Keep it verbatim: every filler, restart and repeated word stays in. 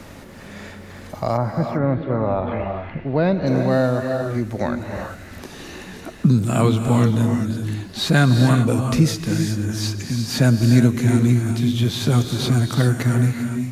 Uh, Mister Venezuela, when and where were you born? I was born in San Juan Bautista in, in San Benito County, which is just south of Santa Clara County.